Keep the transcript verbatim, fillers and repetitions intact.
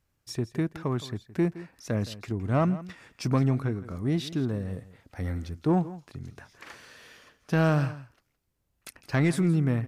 세트, 타월 세트, 쌀 십 킬로그램, 주방용 칼과 가위, 실내 방향제도 드립니다. 자, 장혜숙님의